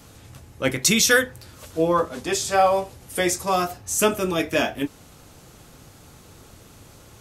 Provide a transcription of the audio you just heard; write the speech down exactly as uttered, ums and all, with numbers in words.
like a t-shirt or a dish towel, face cloth, something like that. And